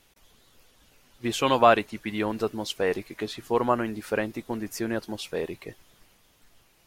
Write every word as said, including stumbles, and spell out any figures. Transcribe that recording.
Vi sono vari tipi di onde atmosferiche che si formano in differenti condizioni atmosferiche.